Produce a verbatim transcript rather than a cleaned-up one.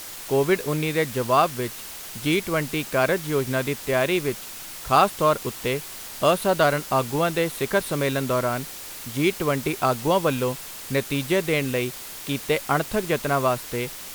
Covid ਉੱਨੀ ਦੇ ਜਵਾਬ ਵਿੱਚ ਜੀ ਟਵੰਟੀ ਕਾਰਜ ਯੋਜਨਾ ਦੀ ਤਿਆਰੀ ਵਿੱਚ ਖ਼ਾਸ ਤੌਰ ਉੱਤੇ ਅਸਾਧਾਰਣ ਆਗੂਆਂ ਦੇ ਸਿਖਰ ਸੰਮੇਲਨ ਦੌਰਾਨ ਜੀ ਟਵੰਟੀ ਆਗੂਆਂ ਵੱਲੋਂ ਨਤੀਜੇ ਦੇਣ ਲਈ ਕੀਤੇ ਅਣਥੱਕ ਯਤਨਾਂ ਵਾਸਤੇ